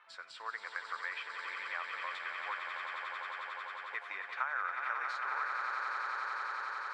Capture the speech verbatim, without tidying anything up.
and sorting of information, leaving out the most important. If the entire R. Kelly story